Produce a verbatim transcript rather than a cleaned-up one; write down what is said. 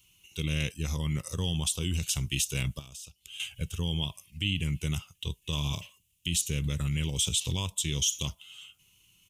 ja he on Roomasta yhdeksän pisteen päässä. Et Rooma viidentenä tota, pisteen verran nelosesta Laziosta,